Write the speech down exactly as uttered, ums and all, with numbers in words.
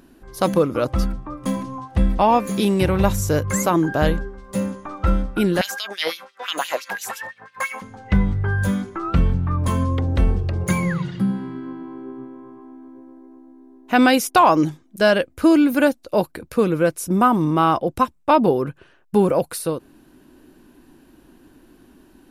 sa pulvret. Av Inger och Lasse Sandberg. Inläst av mig, Hanna Hellqvist. Hemma i stan, där pulvret och pulvrets mamma och pappa bor, bor också